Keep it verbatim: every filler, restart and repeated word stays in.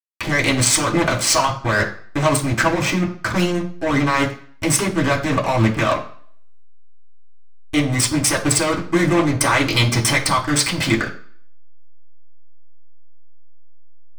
Create an assortment of software that helps me troubleshoot, clean, organize, and stay productive on the go. In this week's episode, we're going to dive into TechTalker's computer.